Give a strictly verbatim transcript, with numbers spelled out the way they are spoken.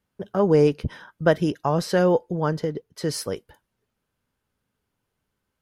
awake, but he also wanted to sleep.